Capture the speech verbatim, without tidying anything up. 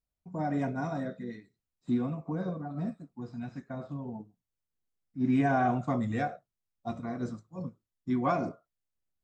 no pagaría nada, ya que si yo no puedo realmente, pues en ese caso iría a un familiar a traer esas cosas. Igual,